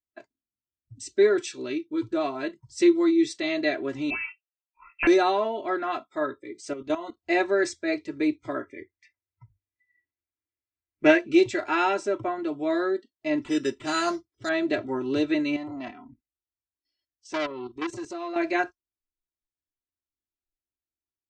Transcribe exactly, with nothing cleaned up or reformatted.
spiritually with God. See where you stand at with Him. We all are not perfect, so don't ever expect to be perfect. But get your eyes up on the Word and to the time frame that we're living in now. So this is all I got